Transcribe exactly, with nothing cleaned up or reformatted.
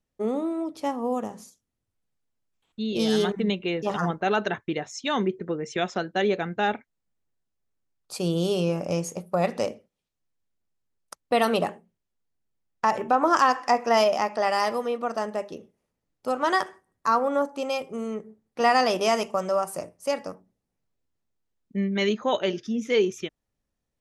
Muchas horas. Y Y, además tiene que y ajá, aguantar la transpiración, ¿viste? Porque si va a saltar y a cantar. sí, es, es fuerte. Pero mira, a- vamos a, acla- aclarar algo muy importante aquí. Tu hermana aún no tiene mm, clara la idea de cuándo va a ser, ¿cierto? Me dijo el quince de diciembre.